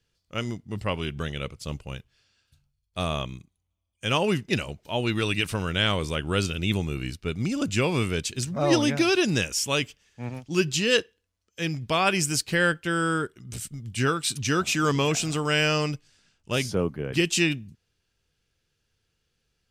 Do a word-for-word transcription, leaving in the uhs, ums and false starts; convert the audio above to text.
I mean, we'll probably bring it up at some point. Um, and all we, you know, all we really get from her now is like Resident Evil movies. But Mila Jovovich is really oh, yeah. good in this. Like, mm-hmm. legit embodies this character, jerks jerks your emotions around. Like, so good. Get you